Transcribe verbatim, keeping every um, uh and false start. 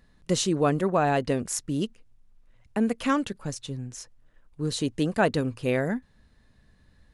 Does she wonder why I don't speak? And the counter questions. Will she think I don't care?